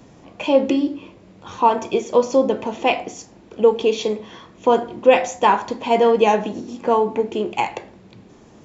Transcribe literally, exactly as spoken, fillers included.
Cabby haunt is also the perfect location for Grab staff to peddle their vehicle booking app